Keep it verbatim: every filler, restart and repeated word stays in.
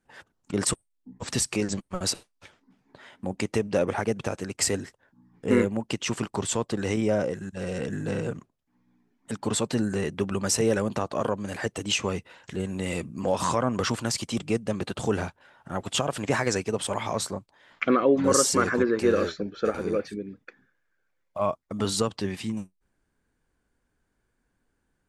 السوفت سكيلز مثلا، ممكن تبدأ بالحاجات بتاعة الإكسل. آه، امم. ممكن تشوف الكورسات اللي هي ال ال الكورسات الدبلوماسية لو انت هتقرب من الحتة دي شوية، لأن مؤخرا بشوف ناس كتير جدا بتدخلها. أنا ما كنتش أعرف إن في حاجة زي كده بصراحة أصلا. انا اول مره بس اسمع عن حاجه زي كنت كده اصلا بصراحه اه دلوقتي منك. آه، بالظبط. في